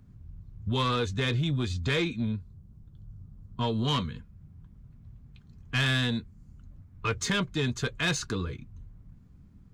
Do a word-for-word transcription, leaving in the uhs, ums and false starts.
was that he was dating a woman and attempting to escalate.